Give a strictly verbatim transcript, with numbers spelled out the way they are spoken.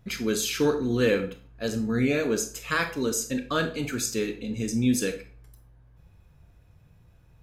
which was short-lived as Maria was tactless and uninterested in his music.